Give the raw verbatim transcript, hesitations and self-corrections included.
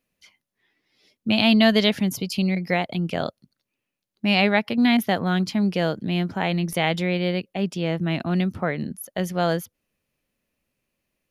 May I know the difference between regret and guilt. May I recognize that long-term guilt may imply an exaggerated idea of my own importance, as well as